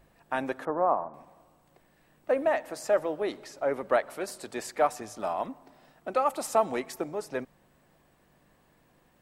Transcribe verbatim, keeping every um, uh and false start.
and the Quran. They met for several weeks over breakfast to discuss Islam, and after some weeks the Muslim